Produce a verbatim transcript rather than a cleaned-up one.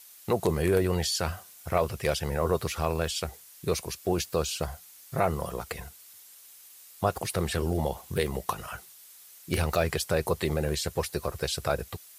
Nukuimme yöjunissa, rautatieasemin odotushalleissa, joskus puistoissa, rannoillakin. Matkustamisen lumo vei mukanaan. Ihan kaikesta ei kotiin menevissä postikorteissa taidettu